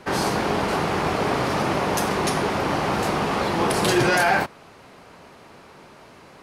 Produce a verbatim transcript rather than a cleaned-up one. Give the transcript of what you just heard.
Let's do that.